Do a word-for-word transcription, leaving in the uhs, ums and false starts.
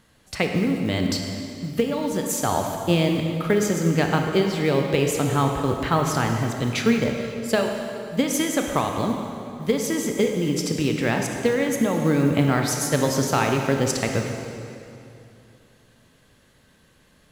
type movement veils itself in criticism of Israel based on how Palestine has been treated. So this is a problem. This is, it needs to be addressed. There is no room in our civil society for this type of